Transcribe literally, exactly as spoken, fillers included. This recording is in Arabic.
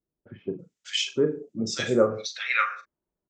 في الشتا. في الشتا. مستحيل أروح. مستحيل أروح.